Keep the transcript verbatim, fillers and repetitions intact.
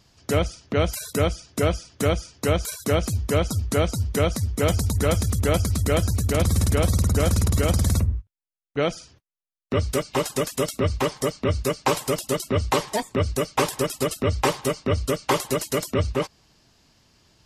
Gus, Gus, Gus, Gus, Gus, Gus, Gus, Gus, Gus, Gus, Gus, Gus, Gus, Gus, Gus, Gus, Gus, Gus, Gus. Gus Gus Gus Gus Gus Gus Gus Gus Gus Gus Gus Gus Gus Gus Gus Gus Gus Gus Gus Gus Gus Gus Gus Gus Gus Gus Gus Gus Gus